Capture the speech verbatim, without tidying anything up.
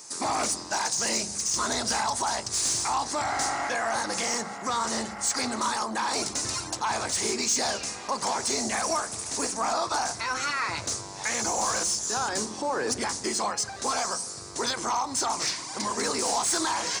Buzz, that's me. My name's Alfred. Alfred! There I am again, running, screaming my own name. I have a T V show on Cartoon Network with Robo. Oh, hi. And Horace. Yeah, I'm Horace. Yeah, he's Horace. Whatever. We're the problem solvers, and we're really awesome at it.